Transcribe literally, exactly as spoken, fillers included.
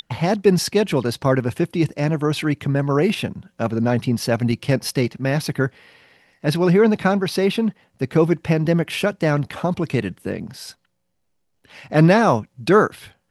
had been scheduled as part of a fiftieth anniversary commemoration of the nineteen seventy Kent State Massacre. As we'll hear in the conversation, the COVID pandemic shutdown complicated things. And now, D E R F,